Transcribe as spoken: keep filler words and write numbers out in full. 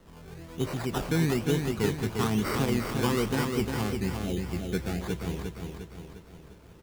This is extremely difficult to find close, well-adapted partner cases for bicycles.